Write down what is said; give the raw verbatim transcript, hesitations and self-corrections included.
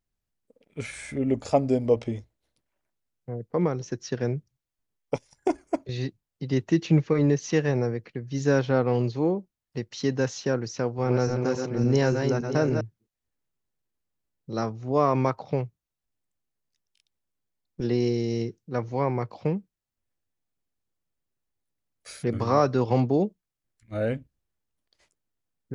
Je- Le crâne de Mbappé. Ouais, pas mal cette sirène. J'ai- Il était une fois une sirène avec le visage à Alonso, les pieds d'Acia, le cerveau à Nasdaq, le nez à Zlatan, la voix à Macron, les... la voix à Macron, les Euh, bras de Rambo, ouais.